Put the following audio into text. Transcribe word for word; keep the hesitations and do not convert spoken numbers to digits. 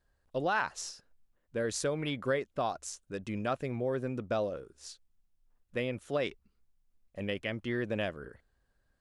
Alas, there are so many great thoughts that do nothing more than the bellows. They inflate and make emptier than ever.